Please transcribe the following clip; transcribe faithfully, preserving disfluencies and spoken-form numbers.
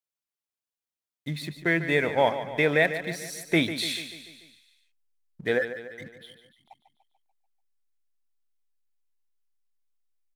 E se perderam. Ó, The Electric State. The Electric State.